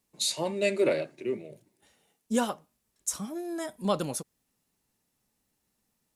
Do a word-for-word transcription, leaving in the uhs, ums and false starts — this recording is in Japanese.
さんねんぐらいやってるもう。いや、さんねん、まあでもそ